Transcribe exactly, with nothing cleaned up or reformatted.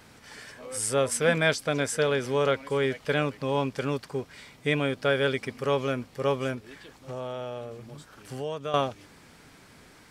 Za sve meštane sela iz Dvora koji trenutno u ovom trenutku imaju taj veliki problem, problem voda,